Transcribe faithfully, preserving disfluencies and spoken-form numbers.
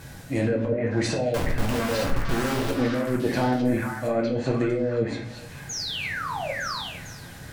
And uh, as we saw, uh, the rules that we made, the timely, uh, enough of the arrows.